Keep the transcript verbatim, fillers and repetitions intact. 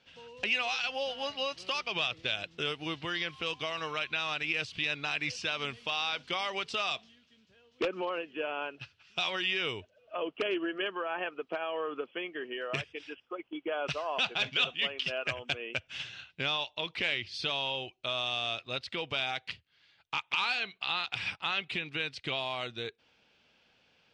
You know, I, well, well, let's talk about that. Uh, we're bringing Phil Garner right now on E S P N ninety-seven point five. Gar, what's up? Good morning, John. How are you? Okay, remember, I have the power of the finger here. I can just click you guys off if you're going to blame that on me. No, okay, so uh, let's go back. I, I'm I, I'm convinced, Gar, that